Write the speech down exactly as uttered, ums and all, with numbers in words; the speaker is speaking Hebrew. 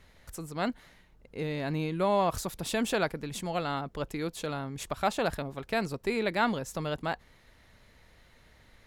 קצת זמן. אני לא אחשוף את השם שלה כדי לשמור על הפרטיות של המשפחה שלכם, אבל כן, זאתי לגמרי. זאת אומרת, מה...